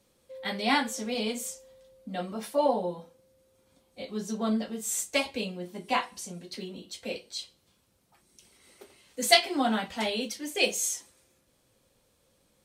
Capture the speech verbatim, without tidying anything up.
And the answer is number four. It was the one that was stepping with the gaps in between each pitch. The second one I played was this.